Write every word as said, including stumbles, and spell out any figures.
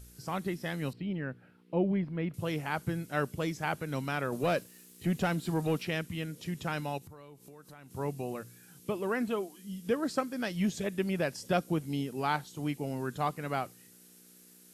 Asante Samuel Senior always made play happen or plays happen no matter what. Two-time Super Bowl champion, two-time All-Pro, four-time Pro Bowler. But Lorenzo, there was something that you said to me that stuck with me last week when we were talking about